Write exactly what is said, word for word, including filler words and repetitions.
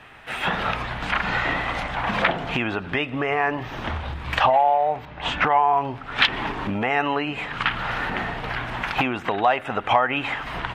He was a big man, tall, strong, manly. He was the life of the party.